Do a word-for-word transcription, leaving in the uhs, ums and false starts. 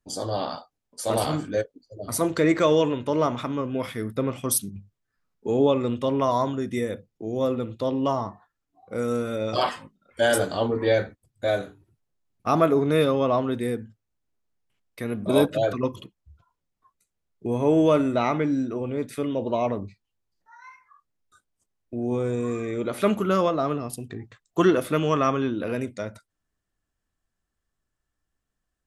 وصنع وصنع عصام افلام وصنع. عصام كاريكا هو اللي مطلع محمد محي وتامر حسني، وهو اللي مطلع عمرو دياب، وهو اللي مطلع آه صح فعلا عمرو دياب فعلا. عمل أغنية هو لعمرو دياب، كانت بداية اه فعلا. انطلاقته. وهو اللي عامل أغنية فيلم أبو العربي. و- والأفلام كلها هو اللي عاملها عصام كاريكا، كل الأفلام هو اللي عامل الأغاني بتاعتها.